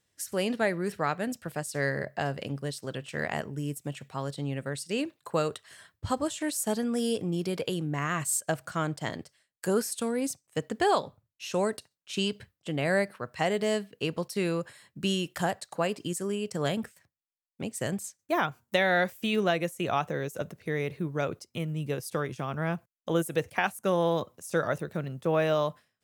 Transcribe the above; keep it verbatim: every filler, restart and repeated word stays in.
Explained by Ruth Robbins, professor of English literature at Leeds Metropolitan University, quote, publishers suddenly needed a mass of content. Ghost stories fit the bill. Short, cheap, generic, repetitive, able to be cut quite easily to length. Makes sense. Yeah. There are a few legacy authors of the period who wrote in the ghost story genre. Elizabeth Gaskell, Sir Arthur Conan Doyle,